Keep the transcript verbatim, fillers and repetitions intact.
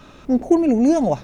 มึงพูดไม่รู้เรื่องว่ะ